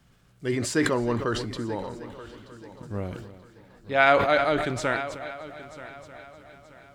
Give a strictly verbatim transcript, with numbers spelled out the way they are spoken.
They can stick on one person too long. Right. Yeah, I, I, I'm concerned.